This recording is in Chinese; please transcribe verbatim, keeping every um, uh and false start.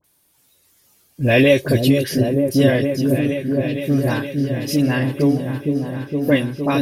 莱列克区是吉尔吉斯斯坦西南州份巴